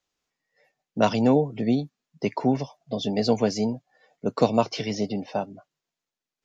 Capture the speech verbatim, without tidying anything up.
Marino, lui, découvre, dans une maison voisine, le corps martyrisé d'une femme.